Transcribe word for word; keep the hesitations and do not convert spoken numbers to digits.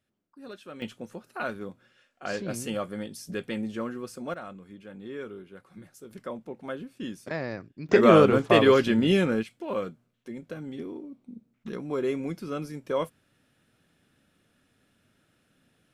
relativamente confortável. A- Assim, Sim. obviamente, isso depende de onde você morar. No Rio de Janeiro já começa a ficar um pouco mais difícil. É, Agora, interior no eu falo interior de assim. Minas, pô, trinta mil. Eu morei muitos anos em Teófilo.